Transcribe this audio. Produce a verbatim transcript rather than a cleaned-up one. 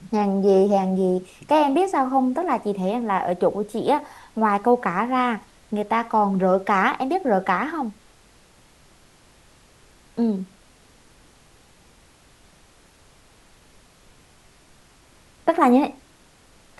Hàng gì hàng gì các em biết sao không, tức là chị thấy là ở chỗ của chị á, ngoài câu cá ra người ta còn rỡ cá, em biết rỡ cá không? Ừ, tức là như